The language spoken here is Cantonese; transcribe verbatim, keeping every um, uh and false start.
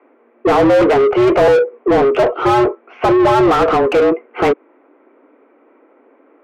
有冇人知道黃竹坑深灣碼頭徑係